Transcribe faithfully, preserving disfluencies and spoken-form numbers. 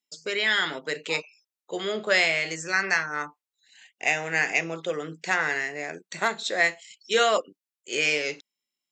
speriamo perché comunque l'Islanda è una, è molto lontana in realtà, cioè io eh,